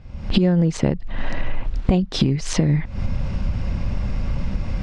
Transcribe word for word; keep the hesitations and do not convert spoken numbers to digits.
He only said, "Thank you, sir."